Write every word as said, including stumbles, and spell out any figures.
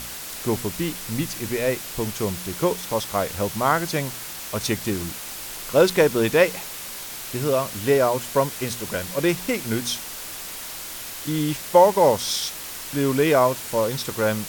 Gå forbi mit e b a punktum d k skråstreg help marketing og tjek det ud. Redskabet i dag, det hedder Layout from Instagram, og det er helt nyt. I forgårs blev layout for Instagram